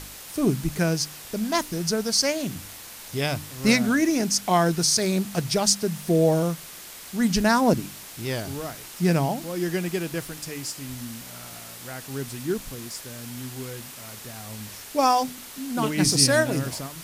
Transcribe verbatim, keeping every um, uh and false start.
food because the methods are the same. Yeah. The right. ingredients are the same, adjusted for regionality. Yeah. Right. You know? Well, you're going to get a different tasting uh, rack of ribs at your place than you would uh, down Well, not Louisiana necessarily. Or something.